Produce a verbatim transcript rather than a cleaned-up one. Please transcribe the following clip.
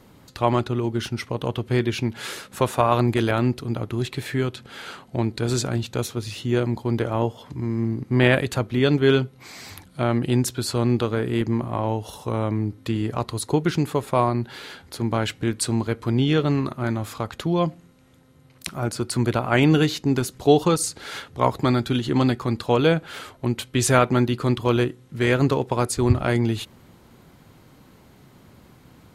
traumatologischen, sportorthopädischen Verfahren gelernt und auch durchgeführt. Und das ist eigentlich das, was ich hier im Grunde auch mehr etablieren will. Ähm, insbesondere eben auch ähm, die arthroskopischen Verfahren, zum Beispiel zum Reponieren einer Fraktur. Also zum Wiedereinrichten des Bruches braucht man natürlich immer eine Kontrolle. Und bisher hat man die Kontrolle während der Operation eigentlich